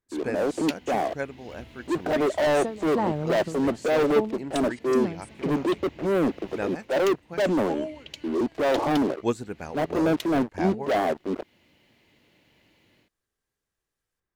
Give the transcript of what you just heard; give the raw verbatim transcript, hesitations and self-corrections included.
spend such incredible efforts and resources on infrequently occupied? Now that's a good question. Was it about wealth or power?